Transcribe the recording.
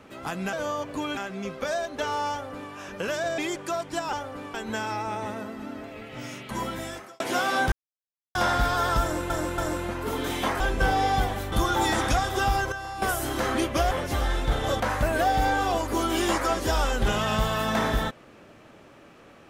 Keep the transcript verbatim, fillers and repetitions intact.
Ananipenda liko jana kuliko jana kuliko jana nipenda leo kuliko jana.